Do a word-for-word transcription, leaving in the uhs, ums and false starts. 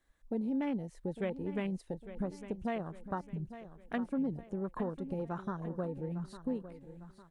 When Jimenez was ready, Rainsford pressed the play-off button, and for a minute the recorder gave a high, wavering squeak.